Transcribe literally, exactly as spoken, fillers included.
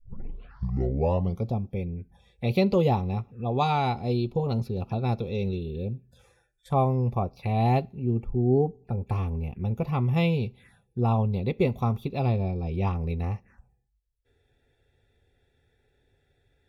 หรือว่ามันก็จำเป็นอย่างเช่นตัวอย่างนะเราว่าไอ้พวกหนังสือพัฒนาตัวเองหรือช่องพอดแคสต์ YouTube ต่างๆเนี่ยมันก็ทำให้เราเนี่ยได้เปลี่ยนความคิดอะไรหลายๆอย่างเลยนะ